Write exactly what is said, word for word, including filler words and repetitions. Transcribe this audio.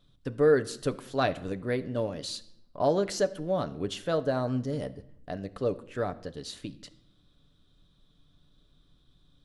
The birds took flight with a great noise, all except one, which fell down dead, and the cloak dropped at his feet.